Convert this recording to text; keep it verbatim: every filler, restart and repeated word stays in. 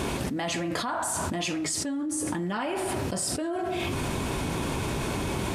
measuring cups, measuring spoons, a knife, a spoon,